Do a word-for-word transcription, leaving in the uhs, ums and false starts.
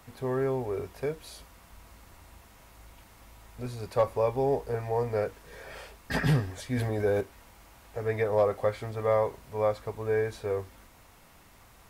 tutorial with tips. This is a tough level, and one that excuse me, that I've been getting a lot of questions about the last couple of days, so